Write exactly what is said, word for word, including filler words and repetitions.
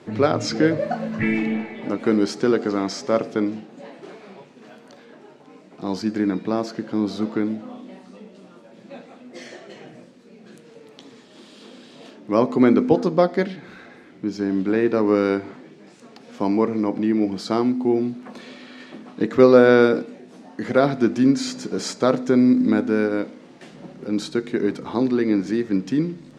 Plaatsje. Dan kunnen we stilletjes aan starten. Als iedereen een plaatsje kan zoeken. Welkom in de Pottenbakker. We zijn blij dat we vanmorgen opnieuw mogen samenkomen. Ik wil uh, graag de dienst starten met uh, een stukje uit Handelingen zeventien.